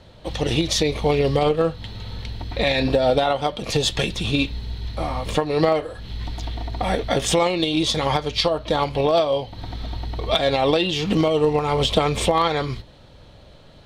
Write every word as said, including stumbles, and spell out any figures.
I'll put a heat sink on your motor, and uh, that'll help anticipate the heat uh, from your motor. I, I've flown these, and I'll have a chart down below, and I lasered the motor when I was done flying them